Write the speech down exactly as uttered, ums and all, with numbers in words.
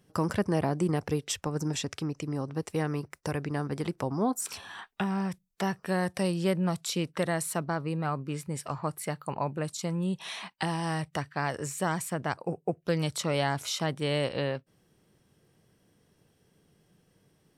konkrétne rady naprieč, povedzme, všetkými tými odvetviami, ktoré by nám vedeli pomôcť? Uh, tak to je jedno, či teraz sa bavíme o biznis, o hociakom oblečení. Uh, taká zásada úplne, čo ja všade uh,